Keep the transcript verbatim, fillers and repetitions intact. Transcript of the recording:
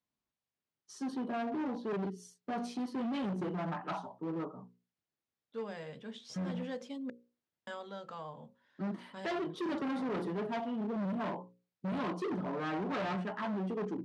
四岁到六岁到七岁那个阶段买了好多乐高。对，就现在就是天天要乐高。嗯，但是这个东西我觉得它是一个没有没有尽头的。如果要是按照这个主